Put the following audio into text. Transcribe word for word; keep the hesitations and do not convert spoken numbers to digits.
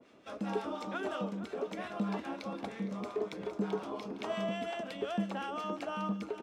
Yo quiero bailar contigo, Río Tahondo. Eh, Río Tahondo.